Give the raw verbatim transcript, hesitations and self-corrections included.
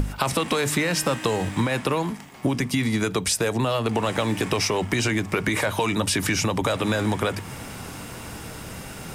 Αυτό το ευφιέστατο μέτρο, ούτε και οι ίδιοι δεν το πιστεύουν, αλλά δεν μπορούν να κάνουν και τόσο πίσω, γιατί πρέπει οι χαχόλοι να ψηφίσουν από κάτω Νέα Δημοκρατία.